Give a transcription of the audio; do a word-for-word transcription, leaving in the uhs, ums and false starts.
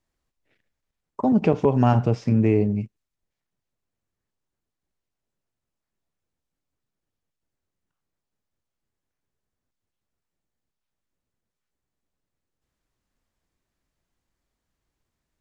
Como que é o formato assim dele?